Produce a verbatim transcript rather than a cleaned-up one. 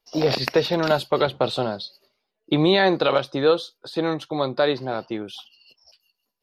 Hi assisteixen unes poques persones, i Mia entre bastidors sent uns comentaris negatius.